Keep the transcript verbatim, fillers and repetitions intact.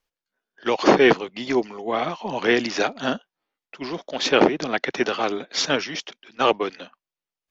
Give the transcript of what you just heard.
L'orfèvre Guillaume Loire en réalisa un, toujours conservé dans la cathédrale Saint-Just de Narbonne.